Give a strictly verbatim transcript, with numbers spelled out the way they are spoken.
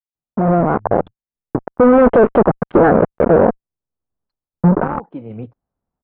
ものがこう、そういう曲とか好きなんですけど、なんか、飛行機で見